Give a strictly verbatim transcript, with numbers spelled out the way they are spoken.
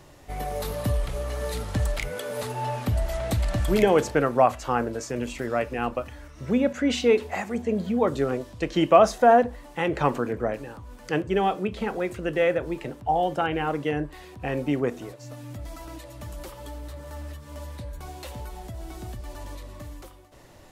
We know it's been a rough time in this industry right now, but we appreciate everything you are doing to keep us fed and comforted right now. And you know what? We can't wait for the day that we can all dine out again and be with you. So.